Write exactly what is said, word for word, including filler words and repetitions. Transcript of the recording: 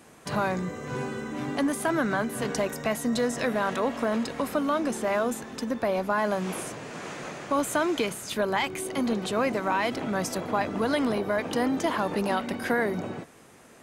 home. In the summer months, it takes passengers around Auckland or for longer sails to the Bay of Islands. While some guests relax and enjoy the ride, most are quite willingly roped in to helping out the crew.